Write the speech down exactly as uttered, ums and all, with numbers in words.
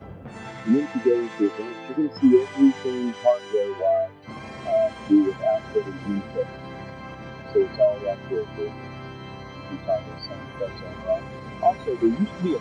And then if you go into events, you're going to see everything hardware-wise uh, to do with output and input. So it's all right there for you can toggle some stuff on right. Also, there used to be a